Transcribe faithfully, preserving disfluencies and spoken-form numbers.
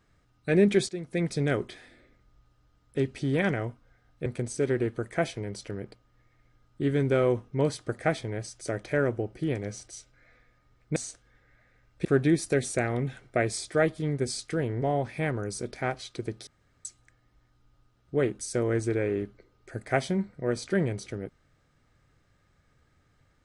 An interesting thing to note: a piano is considered a percussion instrument. Even though most percussionists are terrible pianists, they produce their sound by striking the string with small hammers attached to the keys. Wait, so is it a percussion or a string instrument?